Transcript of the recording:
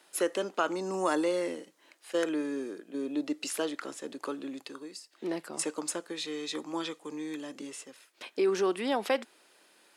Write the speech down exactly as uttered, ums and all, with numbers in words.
certaines parmi nous allaient faire le, le, le dépistage du cancer du col de l'utérus. D'accord. C'est comme ça que j'ai, j'ai, moi, j'ai connu la D S I F. Et aujourd'hui, en fait,